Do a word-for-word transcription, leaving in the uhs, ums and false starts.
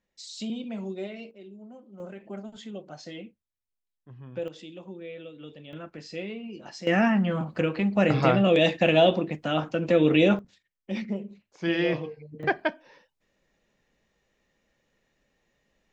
Sí, me jugué el uno, no recuerdo si lo pasé, Ujú. pero sí lo jugué, lo, lo tenía en la P C hace años. Creo que en cuarentena lo Ajá. había descargado porque estaba bastante aburrido. Y lo Sí. jugué.